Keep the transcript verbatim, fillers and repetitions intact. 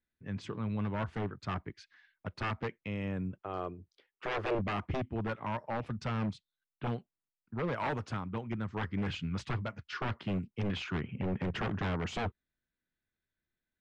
and certainly one of our favorite topics, a topic and um, driven by people that are oftentimes don't, really all the time, don't get enough recognition. Let's talk about the trucking industry and, and truck drivers. So